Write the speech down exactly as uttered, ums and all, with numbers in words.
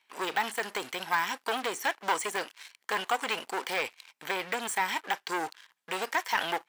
Ủy ban nhân dân tỉnh Thanh Hóa cũng đề xuất Bộ Xây dựng cần có quy định cụ thể về đơn giá đặc thù đối với các hạng mục